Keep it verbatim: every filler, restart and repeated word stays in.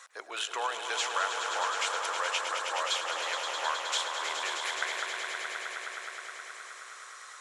It was during this rapid march that the regiment lost many of the marks we knew command.